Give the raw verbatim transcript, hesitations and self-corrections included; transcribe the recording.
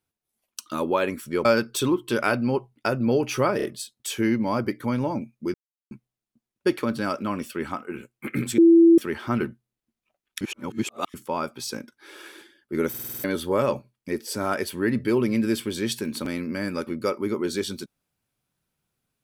uh, waiting for the uh, to look to add more add more trades to my Bitcoin long. With Bitcoin's now at ninety-three hundred, three hundred, five percent. We've got a as well. It's uh, it's really building into this resistance. I mean, man, like we've got we've got resistance.